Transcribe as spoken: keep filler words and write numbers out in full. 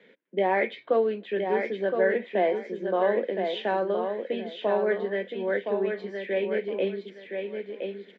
The article introduces a very fast, small, and shallow feed-forward network which is trained and